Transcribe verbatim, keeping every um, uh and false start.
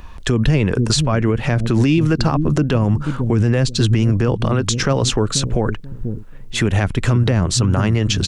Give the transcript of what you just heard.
To obtain it, the spider would have to leave the top of the dome where the nest is being built on its trellis work support. She would have to come down some nine inches